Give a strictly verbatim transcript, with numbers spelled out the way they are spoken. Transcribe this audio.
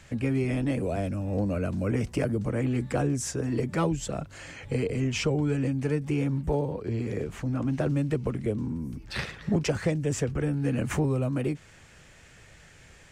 que viene, bueno, uno la molestia que por ahí le, calza, le causa eh, el show del entretiempo, eh, fundamentalmente porque mucha gente se prende en el fútbol americano.